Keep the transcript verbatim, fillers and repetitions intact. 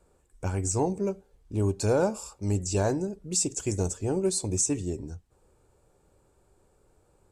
Par exemple, les hauteurs médianes bissectrices d'un triangle sont des céviennes.